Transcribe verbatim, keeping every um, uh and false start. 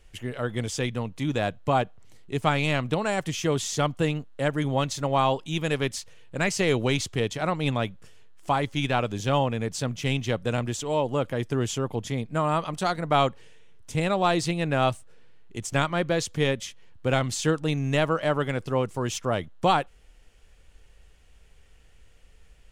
are going to say don't do that. But if I am, don't I have to show something every once in a while, even if it's, and I say a waste pitch, I don't mean like five feet out of the zone and it's some changeup that I'm just, oh, look, I threw a circle change. No, I'm, I'm talking about tantalizing enough. It's not my best pitch, but I'm certainly never, ever going to throw it for a strike. But